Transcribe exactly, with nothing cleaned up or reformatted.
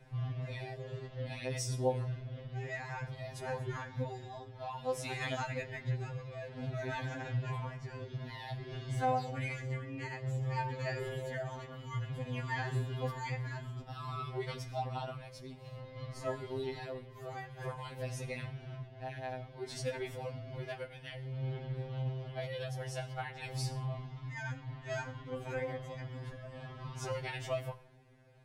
Yeah, this is what. Yeah, that's not cool. We'll see. I gotta get pictures of them. So, what are you guys doing next after this? Is this your only performance in the U S for Riot Fest? Uh, we go to Colorado next week. So, we uh, for, for Riot Fest again, uh, which is gonna be fun. We've never been there. I hear that's where South Park lives. Yeah, yeah. So, we're gonna try fun.